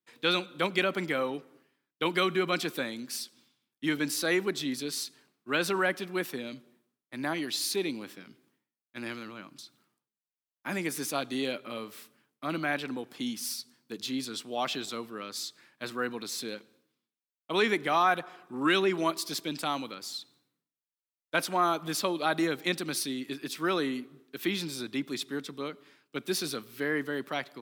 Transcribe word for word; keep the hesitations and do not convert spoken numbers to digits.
Don't, don't get up and go. Don't go do a bunch of things. You have been saved with Jesus, resurrected with him, and now you're sitting with him in the heavenly realms. I think it's this idea of unimaginable peace that Jesus washes over us as we're able to sit. I believe that God really wants to spend time with us. That's why this whole idea of intimacy, it's really, Ephesians is a deeply spiritual book, but this is a very, very practical